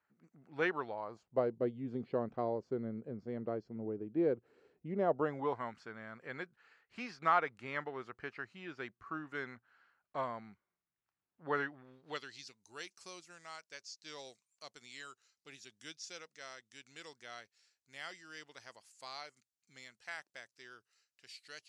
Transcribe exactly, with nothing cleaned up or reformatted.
labor laws by, by using Sean Tollison and, and Sam Dyson the way they did. You now bring Wilhelmsen in, and it, he's not a gamble as a pitcher. He is a proven, um, whether whether he's a great closer or not, that's still up in the air, but he's a good setup guy, good middle guy. Now you're able to have a five-man pack back there to stretch